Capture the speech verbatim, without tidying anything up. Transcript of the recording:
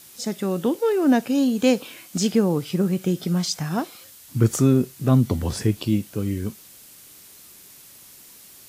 社長、どのような経緯で事業を広げていきました？仏壇と墓石という